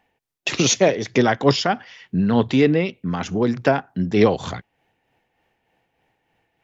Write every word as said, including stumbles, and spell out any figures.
O sea, es que la cosa no tiene más vuelta de hoja.